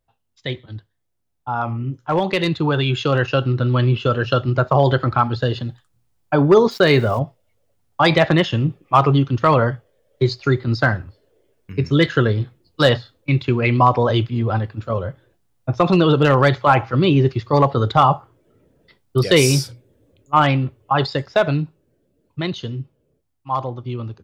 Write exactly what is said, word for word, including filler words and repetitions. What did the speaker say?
statement. Um, I won't get into whether you should or shouldn't and when you should or shouldn't. That's a whole different conversation. I will say, though, by definition, Model U controller is three concerns. Mm-hmm. It's literally split into a model, a view, and a controller. And something that was a bit of a red flag for me is if you scroll up to the top, you'll yes. see line five six seven mention model, the view, and the